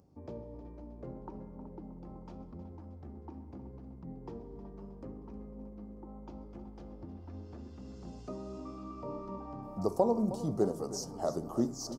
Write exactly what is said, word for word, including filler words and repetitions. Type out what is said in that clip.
The following key benefits have increased